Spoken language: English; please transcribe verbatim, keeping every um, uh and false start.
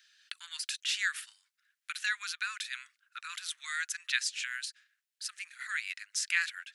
almost cheerful, but there was about him, about his words and gestures, something hurried and scattered.